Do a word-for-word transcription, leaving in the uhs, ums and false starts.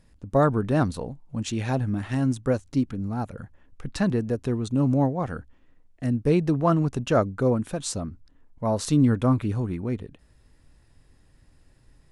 The barber damsel, when she had him a hand's breadth deep in lather, pretended that there was no more water, and bade the one with the jug go and fetch some, while Señor Don Quixote waited.